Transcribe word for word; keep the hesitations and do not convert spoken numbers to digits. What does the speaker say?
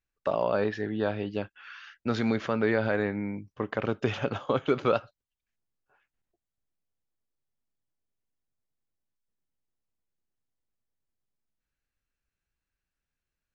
a ese viaje ya. No soy muy fan de viajar en, por carretera, la verdad.